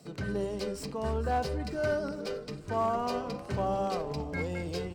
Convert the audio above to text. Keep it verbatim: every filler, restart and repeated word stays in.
The place called Africa, far, far away.